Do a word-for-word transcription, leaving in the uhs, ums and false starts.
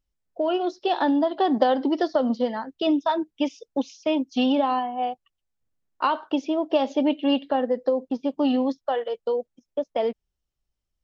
कोई उसके अंदर का दर्द भी तो समझे ना, कि इंसान किस उससे जी रहा है। आप किसी को कैसे भी ट्रीट कर देते हो, किसी को यूज कर लेते हो, किसी का सेल्फ